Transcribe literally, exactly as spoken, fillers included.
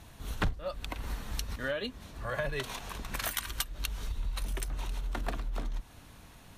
Oh, you ready? Ready.